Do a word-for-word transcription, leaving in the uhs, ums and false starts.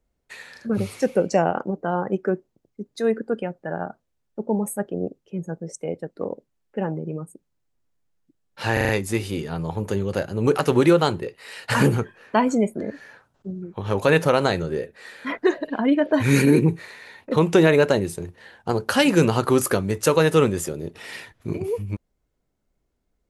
そうです。ちょっと、じゃあ、また行く、出張行くときあったら、そこ真っ先に検索して、ちょっと、プラン練ります。はい、ぜひ、あの、本当にごたえ、あの、むあと無料なんで、ああ、の、大事ですね。うん。はい、お金取らないので、ありがたい。本当にありがたいんですよね。あの、海軍の博物館めっちゃお金取るんですよね。うえん